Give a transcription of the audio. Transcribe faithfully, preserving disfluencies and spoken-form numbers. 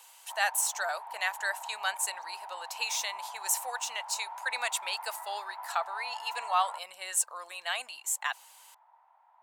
that stroke, and after a few months in rehabilitation, he was fortunate to pretty much make a full recovery even while in his early nineties. At